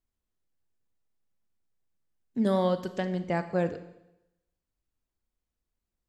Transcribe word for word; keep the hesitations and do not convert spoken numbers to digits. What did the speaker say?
No, totalmente de acuerdo.